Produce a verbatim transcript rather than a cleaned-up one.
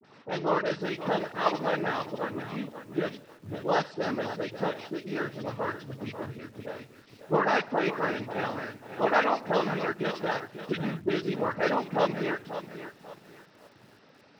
And Lord, as they come out right now, Lord, would you just bless them as they touch the ears and the hearts of the people here today. Lord, I pray for an encounter. Lord, I don't come here just to do busy work. I don't come here